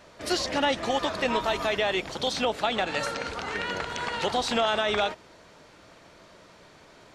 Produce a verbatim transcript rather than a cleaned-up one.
つしかない高得点の大会であり、今年のファイナルです。今年の穴井は